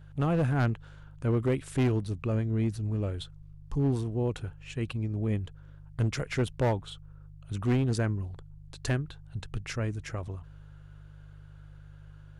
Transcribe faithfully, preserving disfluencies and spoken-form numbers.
On either hand there were great fields of blowing reeds and willows, pools of water shaking in the wind, and treacherous bogs, as green as emerald, to tempt and to betray the traveller.